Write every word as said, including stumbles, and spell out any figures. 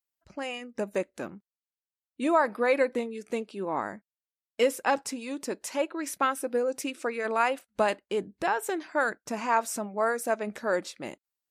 playing the victim. You are greater than you think you are. It's up to you to take responsibility for your life, but it doesn't hurt to have some words of encouragement.